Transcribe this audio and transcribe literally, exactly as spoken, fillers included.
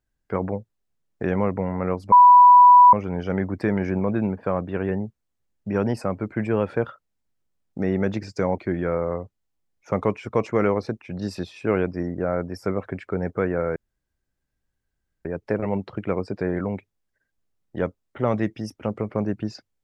Super bon. Et moi, bon, malheureusement, je n'ai jamais goûté, mais je lui ai demandé de me faire un biryani. Biryani, c'est un peu plus dur à faire, mais il m'a dit que c'était en qu'il y a... Enfin, quand tu, quand tu vois la recette, tu te dis, c'est sûr, il y a des, il y a des saveurs que tu connais pas. Il y a, il y a tellement de trucs, la recette, elle est longue. Il y a plein d'épices, plein, plein, plein d'épices.